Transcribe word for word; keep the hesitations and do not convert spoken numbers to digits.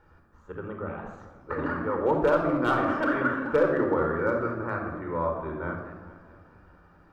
Sit in the grass. There you go. Won't that be nice in February? That doesn't happen too often. That's